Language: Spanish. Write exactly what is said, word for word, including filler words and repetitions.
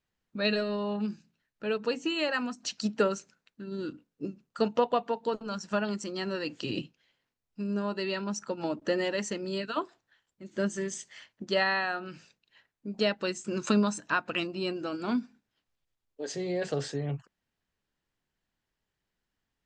Pero, pero pues sí, éramos chiquitos. L- Con poco a poco nos fueron enseñando de que no debíamos como tener ese miedo. Entonces ya, ya pues fuimos aprendiendo, ¿no? Pues sí, eso sí.